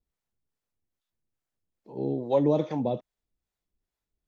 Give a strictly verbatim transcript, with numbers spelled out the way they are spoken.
तो world war की हम बात